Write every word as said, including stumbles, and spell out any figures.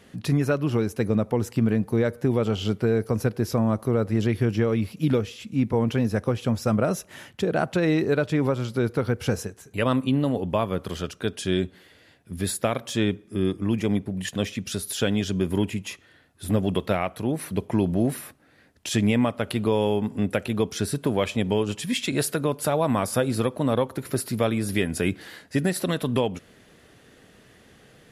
Czy nie za dużo jest tego na polskim rynku? Jak ty uważasz, że te koncerty są akurat, jeżeli chodzi o ich ilość i połączenie z jakością w sam raz, czy raczej, raczej uważasz, że to jest trochę przesyt? Ja mam inną obawę troszeczkę, czy wystarczy ludziom i publiczności przestrzeni, żeby wrócić znowu do teatrów, do klubów, czy nie ma takiego, takiego przesytu właśnie, bo rzeczywiście jest tego cała masa i z roku na rok tych festiwali jest więcej. Z jednej strony to dobrze.